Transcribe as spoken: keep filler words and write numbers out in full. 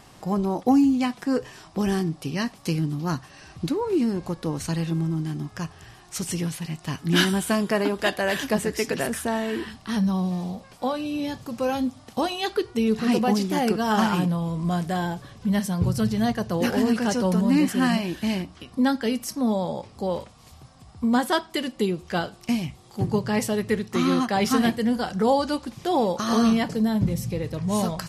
この翻訳ボランティアっていうのはどういうことをされるものなのか、卒業された宮山さんからよかったら聞かせてください。あの翻訳ボラン翻訳っていう言葉自体が、はいはい、あのまだ皆さんご存じない方多いかと思うんですけど、ねはいええ、なんかいつもこう混ざってるっていうか、ええ、こう誤解されてるっていうか一緒になってるのが朗読と翻訳なんですけれども、はい、